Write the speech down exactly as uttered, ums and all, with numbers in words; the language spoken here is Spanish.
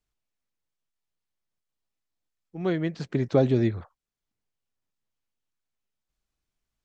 Un movimiento espiritual, yo digo.